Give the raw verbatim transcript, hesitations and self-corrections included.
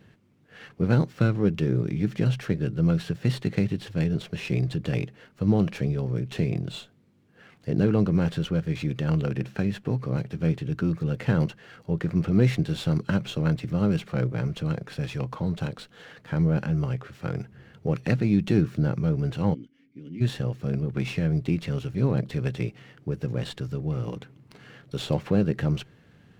Without further ado, you've just triggered the most sophisticated surveillance machine to date for monitoring your routines. It no longer matters whether you downloaded Facebook or activated a Google account or given permission to some apps or antivirus program to access your contacts, camera and microphone. Whatever you do from that moment on, your new cell phone will be sharing details of your activity with the rest of the world. The software that comes